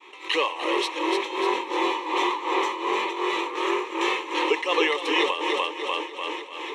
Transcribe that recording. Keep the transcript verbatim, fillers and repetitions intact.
Cars. The W F T